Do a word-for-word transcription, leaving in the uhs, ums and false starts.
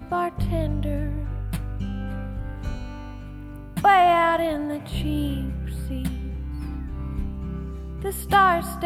bartender, way out in the cheap seats. The stars